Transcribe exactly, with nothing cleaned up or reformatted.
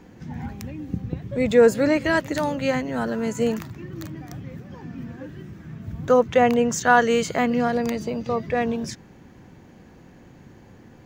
videos भी लेकर आती रहूँगी annual amazing top trending stylish annual amazing top trending